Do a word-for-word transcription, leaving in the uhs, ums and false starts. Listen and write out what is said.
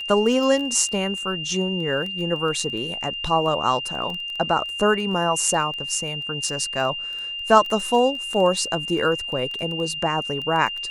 the Leland Stanford Junior University at Palo Alto, about thirty miles south of San Francisco, felt the full force of the earthquake and was badly wrecked.